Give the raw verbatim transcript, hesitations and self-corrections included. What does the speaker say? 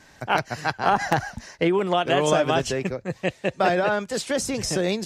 He wouldn't like They're that so much. Mate, um, distressing scenes.